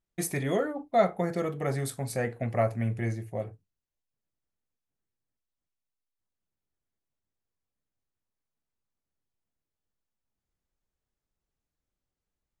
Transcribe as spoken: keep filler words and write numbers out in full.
Exterior ou com a corretora do Brasil você consegue comprar também empresa de fora?